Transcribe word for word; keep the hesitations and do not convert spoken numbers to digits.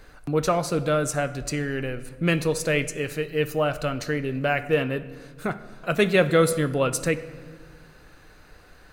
which also does have deteriorative mental states if if left untreated. And back then, it I think you have ghosts in your blood. So take